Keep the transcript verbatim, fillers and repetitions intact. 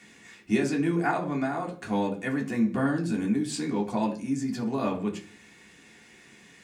He has a new album out called Everything Burns and a new single called Easy to Love, which